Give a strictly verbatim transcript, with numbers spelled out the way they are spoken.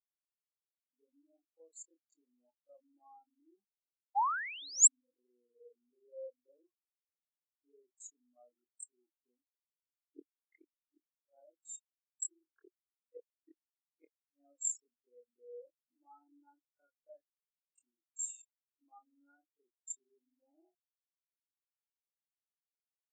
jomoko osetimo kamano kuom riwo lwedo weche mag tuke nikech tuke ne osebedo mana kaka tich ma ng'ato timo